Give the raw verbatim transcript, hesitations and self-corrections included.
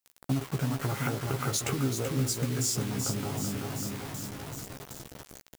Wanafuta makala haya kutoka studio za S B S Makambani.